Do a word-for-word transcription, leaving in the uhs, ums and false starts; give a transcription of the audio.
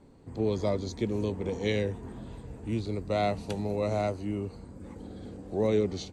Was out just getting a little bit of air, using the bathroom or what have you. Royal